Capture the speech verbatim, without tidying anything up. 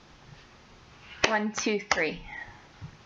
One, two, three.